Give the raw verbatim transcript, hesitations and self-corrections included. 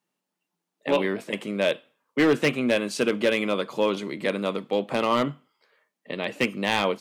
And well, we were thinking that we were thinking that instead of getting another closer, we get another bullpen arm. And I think now it's